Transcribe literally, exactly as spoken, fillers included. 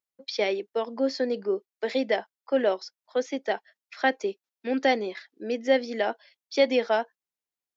Piaille, Borgo Sonego, Breda, Colors, Crosetta, Frate, Montaner, Mezzavilla, Piadera,